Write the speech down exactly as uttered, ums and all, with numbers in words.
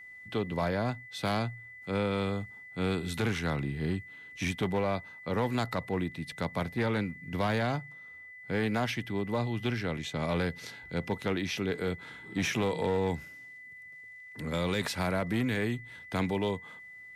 to dvaja sa e, e, zdržali. Hej. Čiže to bola rovnaká politická partia, len dvaja hej, naši tú odvahu zdržali sa. Ale e, pokiaľ išle, e, išlo o e, Lex Harabin, hej, tam bolo